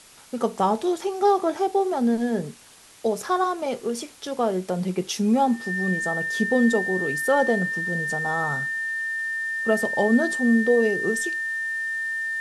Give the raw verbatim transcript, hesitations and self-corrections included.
그러니까 나도 생각을 해보면은 어, 사람의 의식주가 일단 되게 중요한 부분이잖아. 기본적으로 있어야 되는 부분이잖아. 그래서 어느 정도의 의식주가